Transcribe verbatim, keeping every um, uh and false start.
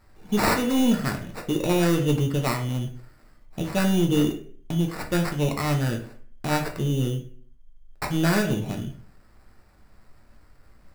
History has the eligibility guidelines, examining his special honors, asking me to marry him.